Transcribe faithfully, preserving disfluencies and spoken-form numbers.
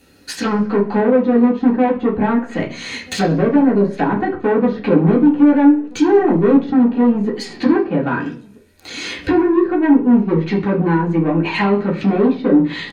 Slavonskog koleđa liječnika opće prakse prevede nedostatak podrške Medicare-a tjera liječnike iz struke van. Prema njihovom izvješću pod nazivom Health of Nation